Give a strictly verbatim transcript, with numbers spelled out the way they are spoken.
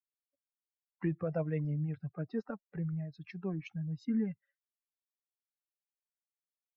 При подавлении мирных протестов применяется чудовищное насилие